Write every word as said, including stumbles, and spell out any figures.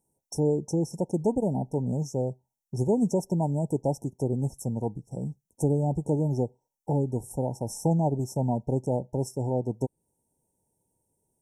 Čo, čo je ešte také dobré na tom je, že, že veľmi často mám nejaké tasky, ktoré nechcem robiť, hej. Ktoré ja napríklad viem, že oj, do frasa, sonár by som mal presťahovať do